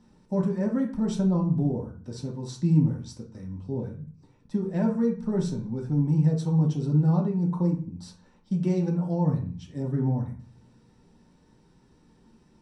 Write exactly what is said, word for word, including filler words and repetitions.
For to every person on board the several steamers that they employed, to every person with whom he had so much as a nodding acquaintance, he gave an orange every morning.